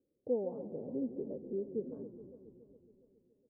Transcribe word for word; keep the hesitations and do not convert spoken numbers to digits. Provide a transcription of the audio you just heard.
过往的历史的知识吗？